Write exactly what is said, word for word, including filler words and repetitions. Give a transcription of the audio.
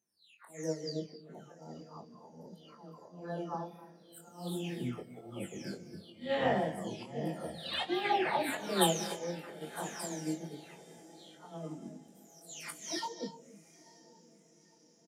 Yes. I feel like I feel like there's the top kind of music. Um,